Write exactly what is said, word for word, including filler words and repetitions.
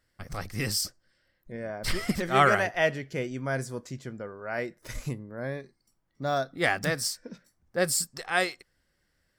like this. Yeah, if, you, if you're gonna right. educate, you might as well teach them the right thing, right? Not yeah, that's that's I.